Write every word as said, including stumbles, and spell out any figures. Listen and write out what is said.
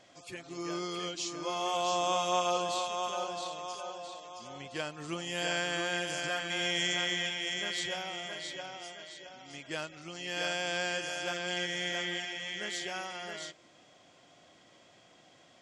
که گوشواش میگن روی زمین نشست، میگن روی زمین نشست.